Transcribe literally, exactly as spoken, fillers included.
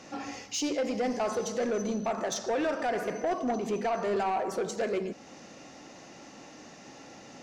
și, evident, a solicitărilor din partea școlilor, care se pot modifica de la solicitările inițiale.